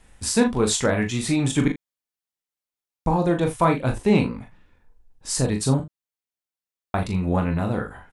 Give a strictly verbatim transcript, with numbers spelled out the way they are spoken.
The simplest strategy seems to be bother to fight a thing, set its own fighting one another.